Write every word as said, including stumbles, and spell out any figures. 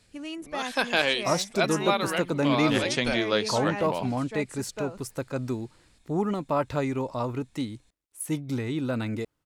He leans back in his chair. ಅಷ್ಟು ದೊಡ್ಡ ಪುಸ್ತಕದ ಅಂಗಡಿಯಲ್ಲಿ ಕೌಂಟ್ ಆಫ್ ಮಾಂಟೆ ಕ್ರಿಸ್ಟೋ ಪುಸ್ತಕದ್ದು ಪೂರ್ಣ ಪಾಠ ಇರೋ ಆವೃತ್ತಿ ಸಿಗ್ಲೇ ಇಲ್ಲ ನಂಗೆ.